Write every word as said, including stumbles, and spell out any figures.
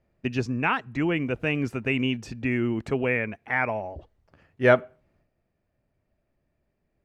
They're just not doing the things that they need to do to win at all. Yep.